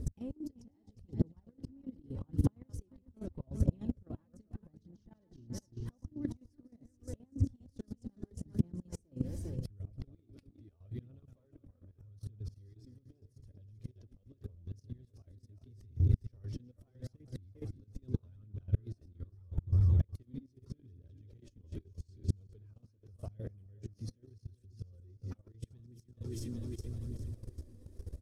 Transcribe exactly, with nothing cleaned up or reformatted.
It's aimed to educate the wider community on fire safety protocols and proactive prevention strategies, helping reduce risks and keep service members and families safe. Throughout the week, the Aviano Fire Department hosted a series of events to educate the public on this year's fire safety safety. Charging the fire safety with lithium-ion batteries in your home. Activities included educational booths, an open house at the Fire and Emergency Services Facility, outreach visits,